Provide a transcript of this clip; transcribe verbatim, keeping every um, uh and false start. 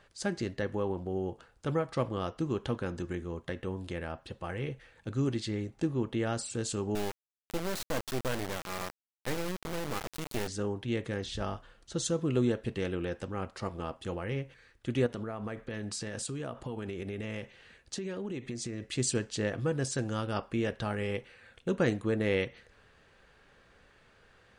Sang Jin type well when more, the Rat Drama, Tugo Tokan to Brigo, I don't get up, Chapare, a good D J, Tugo Dias, Stress over. The rest of Chibanina, and I zone, dear Gansha, so Serbu Loya Pitelu let the Rat Drama, Piovare, to the Atamra Mike Ben says, we are powering in air. Chiga Uri Pins in Piswich, Manasangaga, Piatare, Lupa in Gwene.